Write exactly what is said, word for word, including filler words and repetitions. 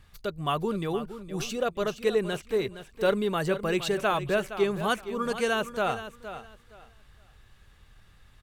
पुस्तक मागून नेऊन उशिरा परत केले नसते तर मी माझ्या परीक्षेचा अभ्यास केव्हाच पूर्ण केला असता.